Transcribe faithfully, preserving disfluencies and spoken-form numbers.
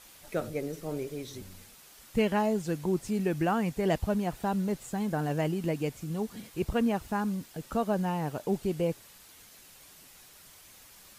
qu'organismes sont érigés. Thérèse Gauthier-Leblanc était la première femme médecin dans la vallée de la Gatineau et première femme coroner au Québec.